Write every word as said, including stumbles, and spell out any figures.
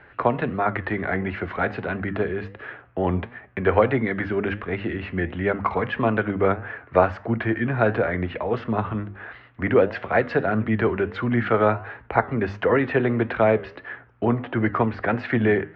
Content Marketing eigentlich für Freizeitanbieter ist. Und in der heutigen Episode spreche ich mit Liam Kreutschmann darüber, was gute Inhalte eigentlich ausmachen, wie du als Freizeitanbieter oder Zulieferer packendes Storytelling betreibst und du bekommst ganz viele